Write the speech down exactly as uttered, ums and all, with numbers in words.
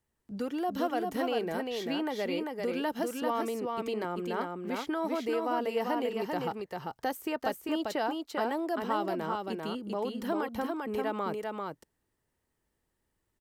दुर्लभवर्धनेन श्रीनगरे दुर्लभस्वामिन् इति नाम्ना विष्णोः देवालयः निर्मितः, तस्य पत्नी च अनङ्गभावना इति बौद्धमठं निरमात्।